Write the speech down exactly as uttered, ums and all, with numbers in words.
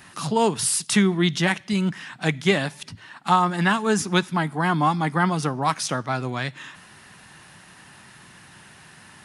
close to rejecting a gift, um, and that was with my grandma. My grandma's a rock star, by the way.